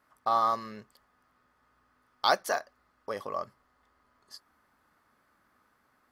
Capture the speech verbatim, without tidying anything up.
Um, I'd say, wait, hold on.